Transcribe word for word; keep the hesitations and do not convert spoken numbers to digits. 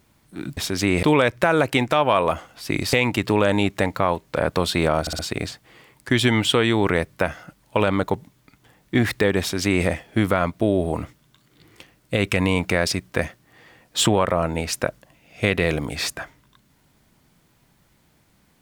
se siihen tulee tälläkin tavalla, siis henki tulee niiden kautta ja tosiaan siis kysymys on juuri, että olemmeko yhteydessä siihen hyvään puuhun, eikä niinkään sitten suoraan niistä hedelmistä.